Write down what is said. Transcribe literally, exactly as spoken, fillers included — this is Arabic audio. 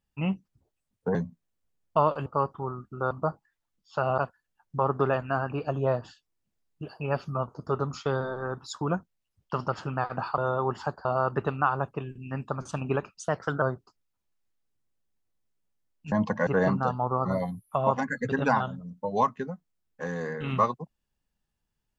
فاهم. اه الإيقاط واللمبة. برضه لأنها دي ألياف. الألياف ما بتتهضمش بسهولة، تفضل في المعدة ح- والفاكهة بتمنع لك إن أنت مثلا يجيلك إمساك في الدايت. فهمتك، دي بتمنع فهمتك. الموضوع ده. اه هو اه فعلا كان كاتب لي بتمنع. على فوار كده، آه مم. باخده.